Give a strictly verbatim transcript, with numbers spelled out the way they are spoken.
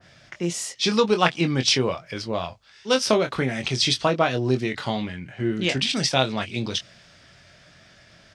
this. She's a little bit like immature as well. Let's talk about Queen Anne because she's played by Olivia Colman, who yeah. traditionally started in like English.